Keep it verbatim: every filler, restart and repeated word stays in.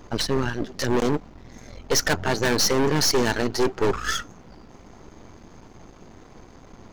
El seu allotjament és capaç d'encendre cigarrets i purs.